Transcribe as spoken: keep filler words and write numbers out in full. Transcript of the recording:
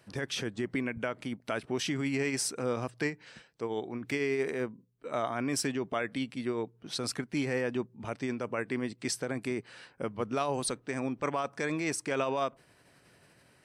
अध्यक्ष जेपी नड्डा की ताजपोशी हुई है इस हफ्ते, तो उनके आने से जो पार्टी की जो संस्कृति है या जो भारतीय जनता पार्टी में किस तरह के बदलाव हो सकते हैं उन पर बात करेंगे। इसके अलावा